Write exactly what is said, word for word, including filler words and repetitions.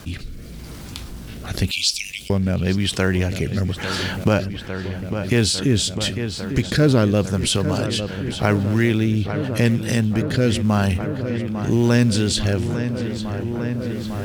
I think he's thirty-one now. Maybe he's thirty. I can't remember. But is is because I love them so much. I really and and because my lenses have